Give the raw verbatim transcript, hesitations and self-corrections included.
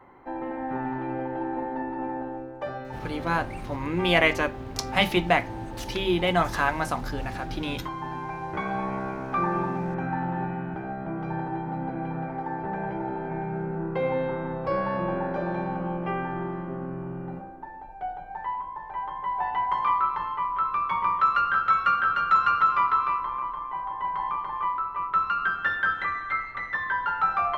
พอดีว่าผมมีอะไรจะให้ฟีดแบ็กที่ได้นอนค้างมาสองคืนนะครับที่นี่